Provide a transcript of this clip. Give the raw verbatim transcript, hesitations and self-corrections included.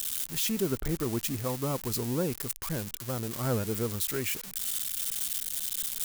The sheet of the paper which he held up was a lake of print around an islet of illustration.